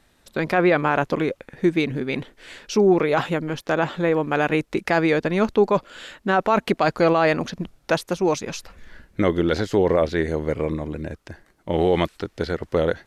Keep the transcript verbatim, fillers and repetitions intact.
Kävijämäärät oli hyvin, hyvin suuria ja myös täällä Leivonmäellä riitti kävijöitä. Niin johtuuko nämä parkkipaikkojen laajennukset nyt tästä suosiosta? No kyllä se suoraan siihen on verrannollinen, että on huomattu, että se rupeaa